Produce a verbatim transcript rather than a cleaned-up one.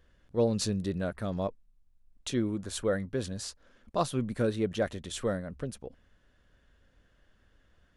Rowlandson did not come up to the swearing business, possibly because he objected to swearing on principle.